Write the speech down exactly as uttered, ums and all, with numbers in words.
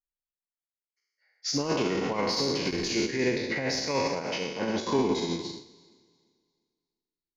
Snyder required surgery to repair his depressed skull fracture and was comatose.